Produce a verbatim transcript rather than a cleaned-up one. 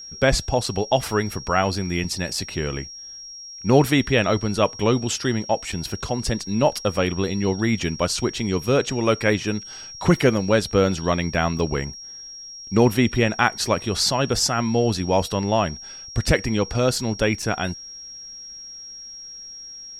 the best possible offering for browsing the internet securely. NordVPN opens up global streaming options for content not available in your region by switching your virtual location quicker than Wes Burns running down the wing. NordVPN acts like your cyber Sam Morsey whilst online, protecting your personal data and